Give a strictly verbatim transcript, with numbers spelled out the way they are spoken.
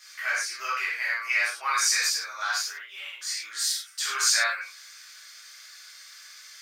Because you look at him, he has one assist in the last three games. He was two of seven.